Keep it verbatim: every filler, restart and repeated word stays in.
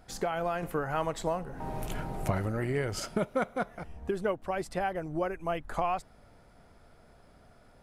Skyline for how much longer? five hundred years. There's no price tag on what it might cost.